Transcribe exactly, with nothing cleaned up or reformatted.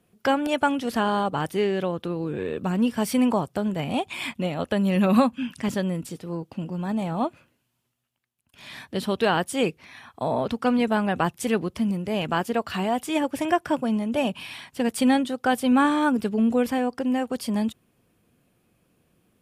독감 예방주사 맞으러도 많이 가시는 것 같던데, 네, 어떤 일로 가셨는지도 궁금하네요. 네, 저도 아직 어, 독감 예방을 맞지를 못했는데 맞으러 가야지 하고 생각하고 있는데, 제가 지난주까지 막 이제 몽골 사역 끝내고 지난주